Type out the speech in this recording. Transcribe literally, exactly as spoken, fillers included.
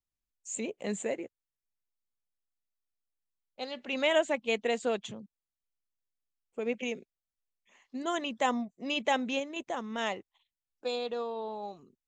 ¿Sí? ¿En serio? En el primero saqué tres punto ocho. Fue mi prim... No, ni tan, ni tan bien ni tan mal, pero